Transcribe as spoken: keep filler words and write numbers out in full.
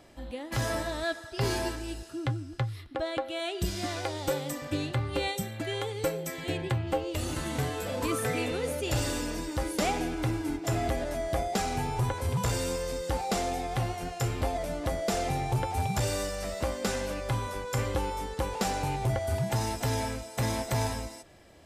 Anggap diriku bagai ranting yang kering. Distribusi